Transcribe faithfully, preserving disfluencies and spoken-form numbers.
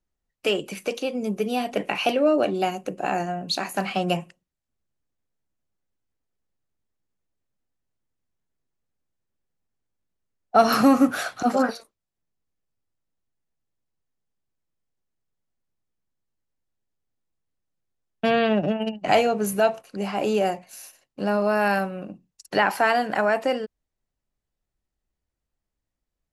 ت- تفتكري ان الدنيا هتبقى حلوة ولا هتبقى مش احسن حاجة؟ اه. هو امم أمم، ايوه بالظبط، دي حقيقة. لو لا فعلا اوقات